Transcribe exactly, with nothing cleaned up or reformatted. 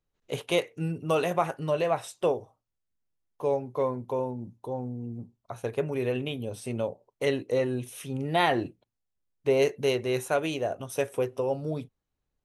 Es que no les ba- no le bastó con, con, con, con hacer que muriera el niño, sino el, el final de, de, de esa vida, no sé, fue todo muy